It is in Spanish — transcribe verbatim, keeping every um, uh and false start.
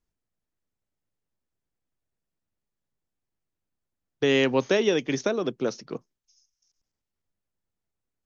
¿De botella, de cristal o de plástico?